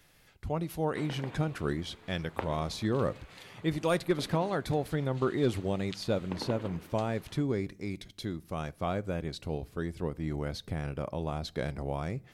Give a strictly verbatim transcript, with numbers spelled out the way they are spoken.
twenty-four Asian countries, and across Europe. If you'd like to give us a call, our toll-free number is one eight seven seven, five two eight, eight two five five. That is toll-free throughout the U S, Canada, Alaska, and Hawaii.